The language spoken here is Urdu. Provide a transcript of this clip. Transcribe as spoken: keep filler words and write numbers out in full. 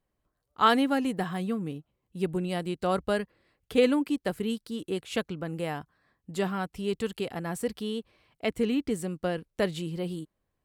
آنے والی دہائیوں میں یہ بنیادی طور پر کھیلوں کی تفریح کی ایک شکل بن گیا جہاں تھیٹر کے عناصر کی ایتھلیٹزم پر ترجیح رہی۔